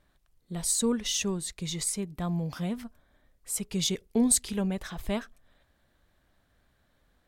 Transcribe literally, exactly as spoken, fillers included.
La seule chose que je sais dans mon rêve, c'est que j'ai onze kilomètres à faire